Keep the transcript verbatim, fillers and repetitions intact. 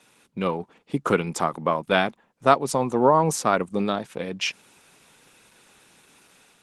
No, he couldn't talk about that. That was on the wrong side of the knife edge.